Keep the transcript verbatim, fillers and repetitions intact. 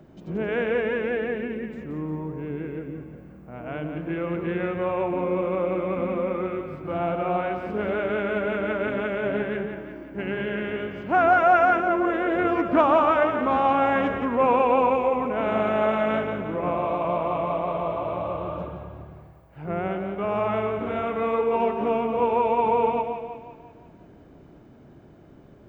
Stay to him, and he'll hear the words that I say. His hand will guide my throne and rod, and I'll never walk alone.